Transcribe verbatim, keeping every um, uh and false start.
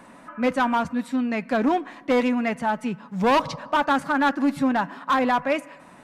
մեծամասնությունն է կրում տեղի ունեցածի ողջ պատասխանատվությունը, այլապես